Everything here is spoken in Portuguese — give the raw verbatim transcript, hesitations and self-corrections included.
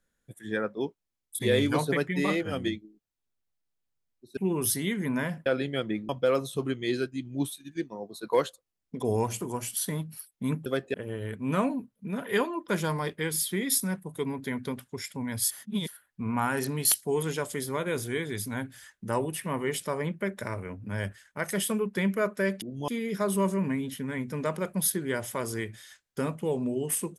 refrigerador. Sim, e aí você um vai ter, bacana. Meu amigo... Você... Inclusive, né? Ali, meu amigo, uma bela sobremesa de mousse de limão. Você gosta? Gosto, gosto sim. Você vai ter... É, não, não, eu nunca jamais eu fiz, né? Porque eu não tenho tanto costume assim. Mas minha esposa já fez várias vezes, né? Da última vez estava impecável, né? A questão do tempo é até que razoavelmente, né? Então dá para conciliar fazer tanto o almoço